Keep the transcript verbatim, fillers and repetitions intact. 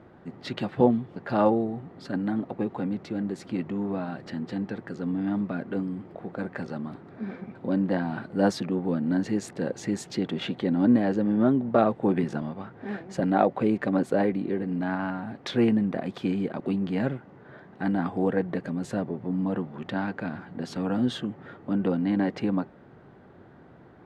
cike fom ka kawo, sannan akwai kwamiti wanda suke duba cancantar ka zama memba ɗin ko kar ka zama, wanda za su duba wannan sai su ce to shikenan wannan ya zama memba ko bai zama ba. Sannan akwai kamar tsari irin na training da ake yi a ƙungiyar, ana horar da kamar sababbin marubuta haka da sauransu, wanda wannan yana taimaka